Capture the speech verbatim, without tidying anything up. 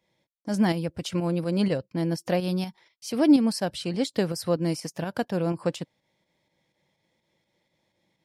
Знаю я, почему у него нелётное настроение. Сегодня ему сообщили, что его сводная сестра, которую он хочет